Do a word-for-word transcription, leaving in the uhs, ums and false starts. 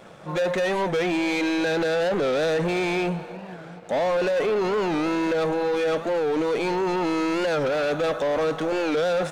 ربك يبين لنا ما هي قال إنه يقول إنها بقرة لا